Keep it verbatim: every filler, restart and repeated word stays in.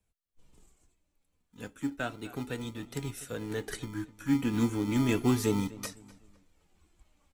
La plupart des compagnies de téléphone n'attribuent plus de nouveaux numéros Zénith.